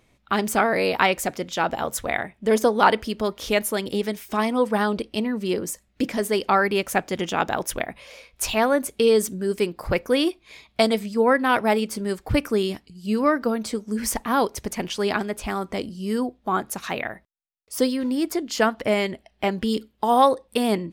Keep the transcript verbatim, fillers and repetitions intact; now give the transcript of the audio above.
I'm sorry, I accepted a job elsewhere. There's a lot of people canceling even final round interviews because they already accepted a job elsewhere. Talent is moving quickly, and if you're not ready to move quickly, you are going to lose out potentially on the talent that you want to hire. So you need to jump in and be all in